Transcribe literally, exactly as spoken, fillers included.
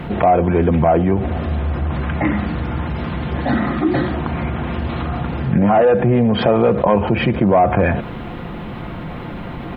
तालिबुल इल्म भाइयों, निहायत ही मुसर्रत और खुशी की बात है